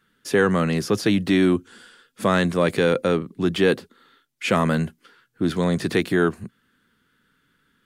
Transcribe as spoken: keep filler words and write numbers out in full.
ceremonies. Let's say you do find like a, a legit shaman who's willing to take your